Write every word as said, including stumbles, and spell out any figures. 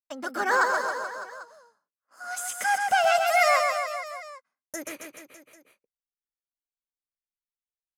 だから、欲しかったやつ。